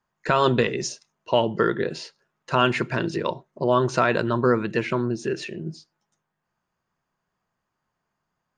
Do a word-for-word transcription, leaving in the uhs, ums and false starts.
Colin Bass, Paul Burgess, Ton Scherpenzeel, alongside a number of additional musicians.